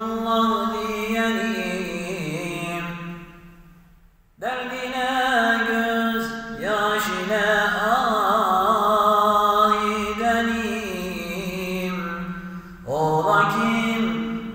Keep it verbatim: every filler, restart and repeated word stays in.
الله diyelim, derdine göz yaş ile ah edelim. Ola kim